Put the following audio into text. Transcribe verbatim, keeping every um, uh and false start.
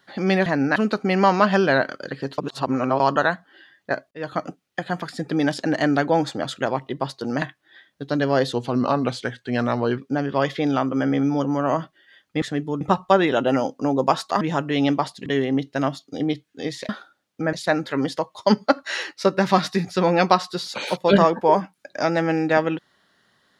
minns henne. Jag tror inte att min mamma heller riktigt var som någon ladare. Jag, jag, kan, jag kan faktiskt inte minnas en enda gång som jag skulle ha varit i bastun med. Utan det var i så fall med andra släktingar när, var ju, när vi var i Finland och med min mormor och min som vi bodde. Pappa gillade nog, nog att basta. Vi hade ju ingen bastu det i mitten av i mitt, i, med centrum i Stockholm. Så att det fanns inte så många bastus att få tag på. Ja, nej, men det har väl